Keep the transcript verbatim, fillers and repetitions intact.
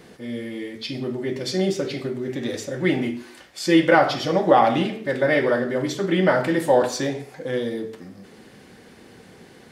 eh, cinque buchetti a sinistra, cinque buchetti a destra. Quindi se i bracci sono uguali, per la regola che abbiamo visto prima, anche le forze eh,